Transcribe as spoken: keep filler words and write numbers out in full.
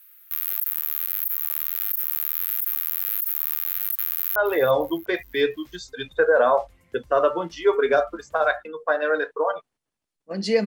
Leão, do P P do Distrito Federal. Deputada, bom dia, obrigado por estar aqui no painel eletrônico. Bom dia,